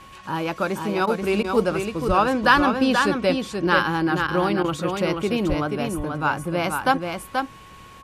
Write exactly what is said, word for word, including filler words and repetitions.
Ja koristim i ovu priliku da vas pozovem da nam pišete na naš broj nula šest četiri nula dva nula dva dvesta.